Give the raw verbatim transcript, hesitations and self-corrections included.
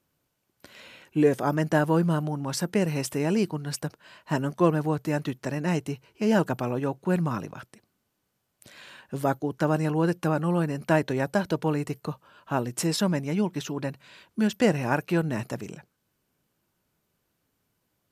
Lööf ammentaa voimaa muun muassa perheestä ja liikunnasta. Hän on kolmevuotiaan tyttären äiti ja jalkapallojoukkueen maalivahti. Vakuuttavan ja luotettavan oloinen taito- ja tahtopoliitikko hallitsee somen ja julkisuuden, myös perhearki on nähtävillä.